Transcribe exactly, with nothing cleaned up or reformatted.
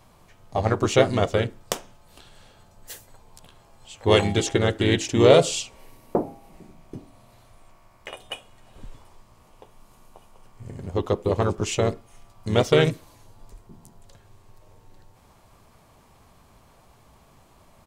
one hundred percent methane. So go ahead and disconnect the H two S. And hook up the one hundred percent methane.